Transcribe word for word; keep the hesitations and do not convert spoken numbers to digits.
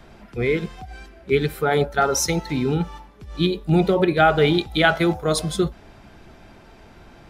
com ele. Ele foi a entrada cento e um. E muito obrigado aí e até o próximo sorteio.